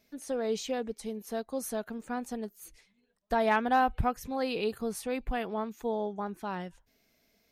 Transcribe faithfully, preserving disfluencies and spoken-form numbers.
Hence, the ratio between the circle's circumference and its diameter approximately equals three point one four one five.